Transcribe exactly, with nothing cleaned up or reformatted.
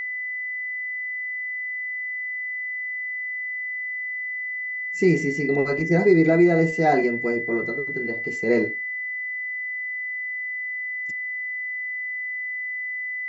Sí, sí, sí, como que quisieras vivir la vida de ese alguien, pues, y por lo tanto tendrías que ser él.